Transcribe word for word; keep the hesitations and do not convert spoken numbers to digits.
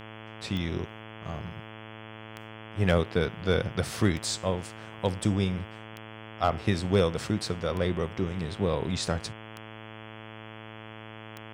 to you, um, you know, the, the, the fruits of, of doing um, his will, the fruits of the labor of doing his will. You start to